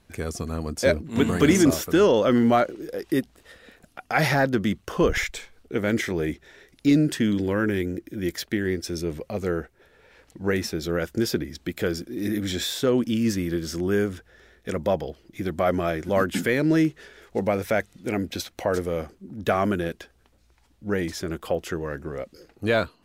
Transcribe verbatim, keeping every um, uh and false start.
on that one too. Yeah, but but even still, I mean, my it, I had to be pushed eventually into learning the experiences of other races or ethnicities because it, it was just so easy to just live in a bubble, either by my large family or by the fact that I'm just part of a dominant race and a culture where I grew up. Yeah.